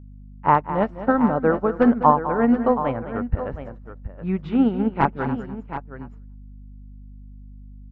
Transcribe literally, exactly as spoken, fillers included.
Agnes, her mother, was an author and philanthropist. Eugene, Catherine's